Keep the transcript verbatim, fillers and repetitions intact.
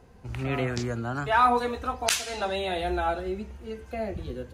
ਨੇੜੇ ਹੋਈ ਜਾਂਦਾ ਨਾ। ਕਿਆ ਹੋ ਗਿਆ ਮਿੱਤਰੋ, ਕੁੱਕ ਦੇ ਨਵੇਂ ਆਏ ਆ ਨਾਲ, ਇਹ ਵੀ ਇਹ ਘੈਂਟ ਹੀ ਆ।